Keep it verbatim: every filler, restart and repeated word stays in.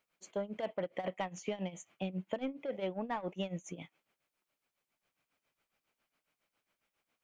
costó interpretar canciones en frente de una audiencia.